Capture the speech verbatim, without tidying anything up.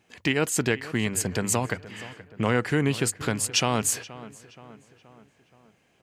Die Ärzte der Queen sind in Sorge. Neuer König ist Prinz Charles.